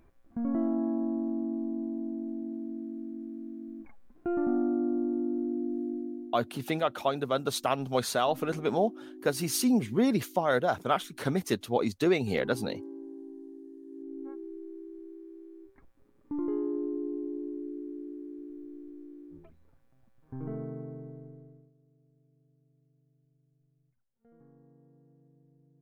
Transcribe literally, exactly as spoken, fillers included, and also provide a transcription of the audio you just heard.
I think I kind of understand myself a little bit more, because he seems really fired up and actually committed to what he's doing here, doesn't he?